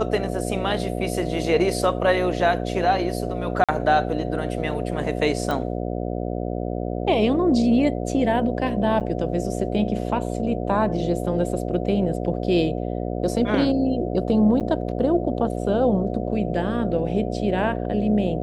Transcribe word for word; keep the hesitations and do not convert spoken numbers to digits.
tênis assim mais difícil de digerir, só para eu já tirar isso do meu cardápio ali durante minha última refeição? É, eu não diria tirar do cardápio, talvez você tenha que facilitar a digestão dessas proteínas, porque eu sempre, Hum, eu tenho muita preocupação, muito cuidado ao retirar alimentos.